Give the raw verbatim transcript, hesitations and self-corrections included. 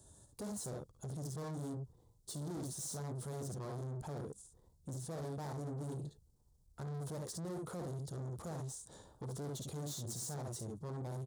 Get-up of his volume, to use the slang phrase of our young poets, is very bad indeed, and reflects no credit on the press of the Education Society of Bombay.